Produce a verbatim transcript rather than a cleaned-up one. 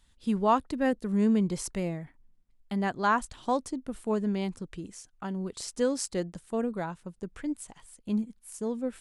He walked about the room in despair, and at last halted before the mantelpiece, on which still stood the photograph of the princess in its silver